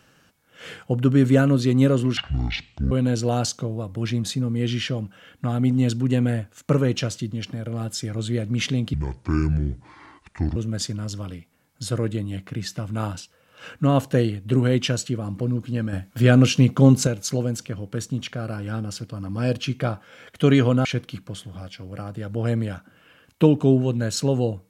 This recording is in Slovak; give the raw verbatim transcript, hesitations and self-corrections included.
Obdobie Vianoc je nerozlučné spojené s láskou a Božím synom Ježišom. No a my dnes budeme v prvej časti dnešnej relácie rozvíjať myšlienky na tému, ktorú sme si nazvali Zrodenie Krista v nás. No a v tej druhej časti vám ponúkneme vianočný koncert slovenského pesničkára Jána Svetlana Majerčíka, ktorý ho na všetkých poslucháčov Rádia Bohemia. Toľko úvodné slovo,